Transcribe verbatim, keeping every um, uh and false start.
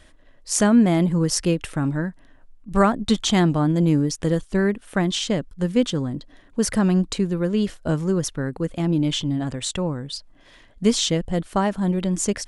Some men who escaped from her brought de Chambon the news that a third French ship, the Vigilant, was coming to the relief of Louisbourg with ammunition and other stores. This ship had five hundred sixty